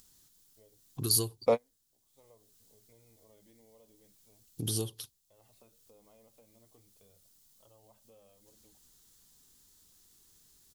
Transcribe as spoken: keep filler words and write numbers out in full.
بالظبط. فاهم. خصوصا لو بيبقوا اتنين قريبين وولد وبنت، فاهم. بالظبط. يعني حصلت معايا مثلا ان انا كنت انا وواحده برضو